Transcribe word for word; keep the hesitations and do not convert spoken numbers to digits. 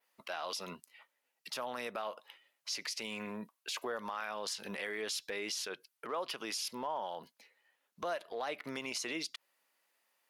thousand. It's only about sixteen square miles in area space, so it's relatively small. But like many cities,